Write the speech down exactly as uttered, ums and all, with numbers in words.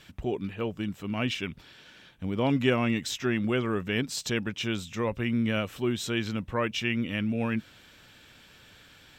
important health information. And with ongoing extreme weather events, temperatures dropping, uh, flu season approaching, and more in